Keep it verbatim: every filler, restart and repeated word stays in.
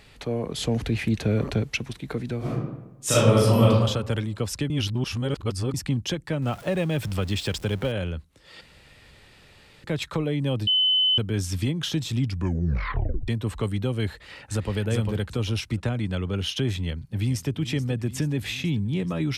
to są w tej chwili te, te przepustki covidowe. Cała rozmowa Tomasza Terlikowskiego niż Dłużmer Godzońskim czeka na R M F dwadzieścia cztery kropka p l. Czekać kolejne od żeby zwiększyć liczbę pacjentów covidowych, zapowiadają dyrektorzy szpitali na Lubelszczyźnie. W Instytucie Medycyny Wsi nie ma już